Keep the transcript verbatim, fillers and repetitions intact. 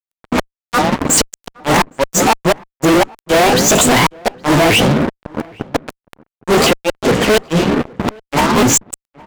Version.